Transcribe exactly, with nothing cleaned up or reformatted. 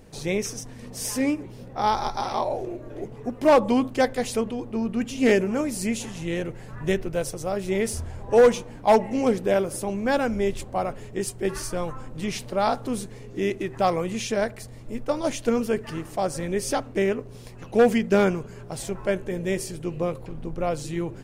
Agências, sem a, a, a, o, o produto que é a questão do, do, do dinheiro. Não existe dinheiro dentro dessas agências. Hoje, algumas delas são meramente para expedição de extratos e, e talões de cheques. Então, nós estamos aqui fazendo esse apelo, convidando as superintendências do Banco do Brasil